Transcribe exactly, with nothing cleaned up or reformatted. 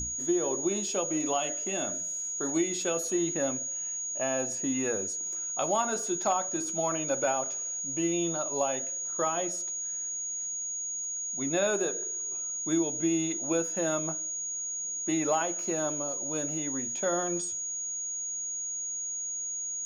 revealed, we shall be like him, for we shall see him as he is. I want us to talk this morning about being like Christ. We know that we will be with him, be like him when he returns.